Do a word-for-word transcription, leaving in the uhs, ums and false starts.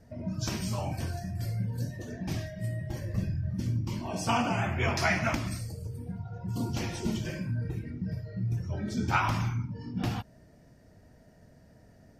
轻松。好，沙袋不要摆动，出拳出拳，控制他。